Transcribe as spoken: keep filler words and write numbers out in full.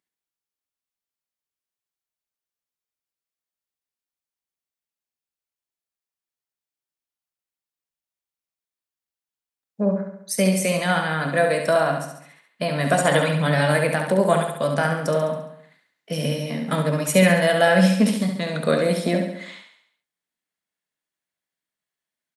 Uf, sí, sí, no, no, creo que todas. Eh, me pasa lo mismo, la verdad que tampoco conozco tanto, eh, aunque me hicieron leer la Biblia en el colegio.